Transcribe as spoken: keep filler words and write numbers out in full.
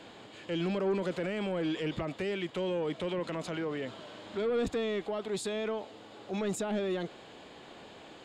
el número uno que tenemos, el, el plantel y todo, y todo lo que nos ha salido bien. Luego de este cuatro y cero, un mensaje de Giancarlo